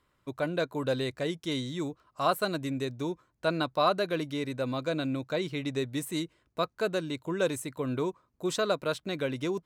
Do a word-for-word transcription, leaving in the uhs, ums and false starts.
ಕಂಡ ಕೂಡಲೇ ಕೈಕೇಯಿಯು ಆಸನದಿಂದೆದ್ದು ತನ್ನ ಪಾದಗಳಿಗೇರಿದ ಮಗನನ್ನು ಕೈ ಹಿಡಿದೆಬ್ಬಿಸಿ ಪಕ್ಕದಲ್ಲಿ ಕುಳ್ಳರಿಸಿಕೊಂಡು ಕುಶಲ ಪ್ರಶ್ನೆಗಳಿಗೆ